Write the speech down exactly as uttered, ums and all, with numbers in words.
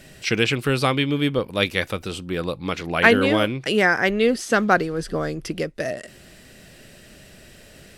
tradition for a zombie movie, but like I thought this would be a much lighter I knew, one. Yeah, I knew somebody was going to get bit.